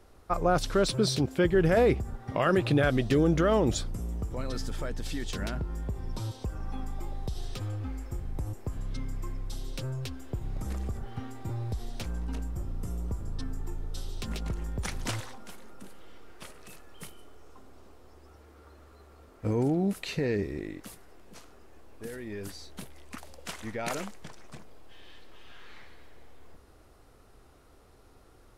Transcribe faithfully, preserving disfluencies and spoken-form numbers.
last Christmas and figured, hey, Army can have me doing drones. Pointless to fight the future, huh? Okay. There he is. You got him?